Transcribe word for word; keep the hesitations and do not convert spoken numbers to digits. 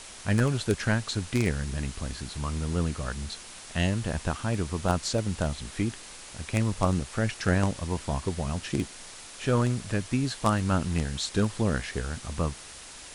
I noticed the tracks of deer in many places among the lily gardens, and at the height of about seven thousand feet, I came upon the fresh trail of a flock of wild sheep, showing that these fine mountaineers still flourish here above.